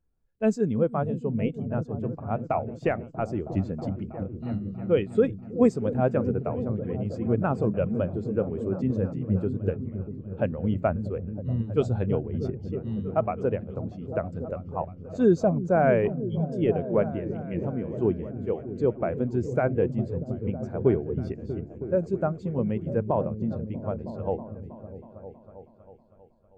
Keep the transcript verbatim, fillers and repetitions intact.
但是你会发现说，媒体那时候就把它导向他是有精神疾病的，嗯，对，所以为什么他这样子的导向的原因，是因为那时候人们就是认为说精神疾病就是等于很容易犯罪，嗯，就是很有危险性，嗯，他把这两个东西当成等号。事实上，在医界的观点里面，他们有做研究，只有百分之三的精神疾病才会有危险性，但是当新闻媒体在报道精神病患的时候，